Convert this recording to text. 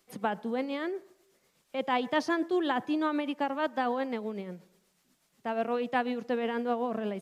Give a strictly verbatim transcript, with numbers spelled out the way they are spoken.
bat duenean, eta aita santu latinoamerikar bat dagoen egunean. Eta berrogeita bi urte beranduago horrela